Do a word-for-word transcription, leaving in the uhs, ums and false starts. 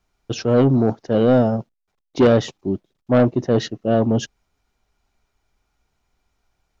شوهر محترم جشن بود. ما هم که تشریف فرماش